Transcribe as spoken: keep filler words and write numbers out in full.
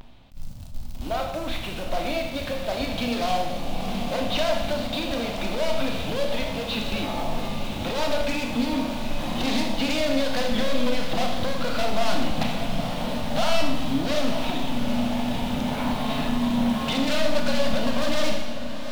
На опушке заповедника стоит генерал. Он часто скидывает бинокль и смотрит на часы. Прямо перед ним лежит деревня, окаймленная с востока холмами. Там немцы. Генерал наклоняет